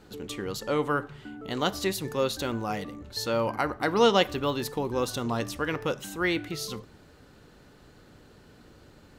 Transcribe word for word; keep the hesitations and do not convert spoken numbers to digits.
those materials over, and let's do some glowstone lighting. So I, I really like to build these cool glowstone lights. We're going to put three pieces of